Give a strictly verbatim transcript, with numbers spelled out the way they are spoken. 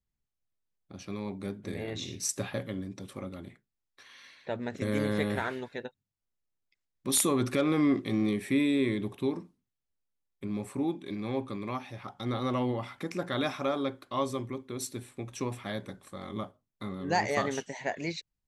عشان هو بجد يعني ماشي. يستحق ان انت تتفرج عليه. طب ما تديني فكرة آه عنه كده. بص، هو بيتكلم ان في دكتور، المفروض ان هو كان راح يحقق. انا انا لو حكيت لك عليه هحرق لك اعظم بلوت تويست في- ممكن تشوفه في حياتك، فلا انا ما لا يعني ما ينفعش. تحرقليش